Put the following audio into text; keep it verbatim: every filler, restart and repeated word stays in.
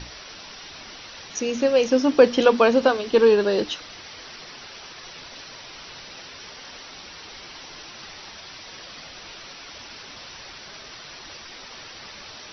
Sí, se me hizo súper chilo, por eso también quiero ir, de hecho.